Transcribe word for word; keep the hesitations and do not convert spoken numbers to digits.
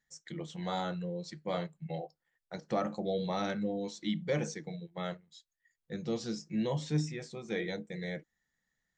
que los humanos y puedan como actuar como humanos y verse como humanos. Entonces, no sé si estos deberían tener